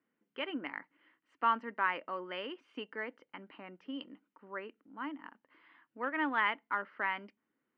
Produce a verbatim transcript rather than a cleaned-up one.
Getting There, sponsored by Olay, Secret, and Pantene. Great lineup. We're going to let our friend